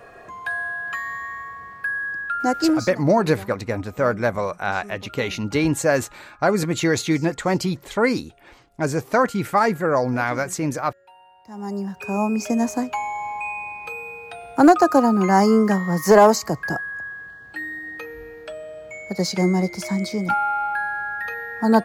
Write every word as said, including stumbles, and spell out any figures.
A bit more difficult to get into third level uh, education. Dean says, I was a mature student at twenty-three. As a thirty-five-year-old now, that seems... Up- たまには顔を見せなさい。あなたからの ライン が煩わしかった。私が生まれてさんじゅうねん。あなた